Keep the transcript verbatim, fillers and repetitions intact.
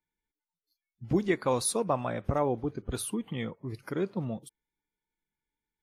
Будь-яка особа має право бути присутньою у відкритому